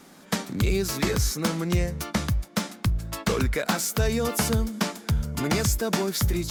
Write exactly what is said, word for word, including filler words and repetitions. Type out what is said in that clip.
неизвестно мне. Только остается мне с тобой встречаться.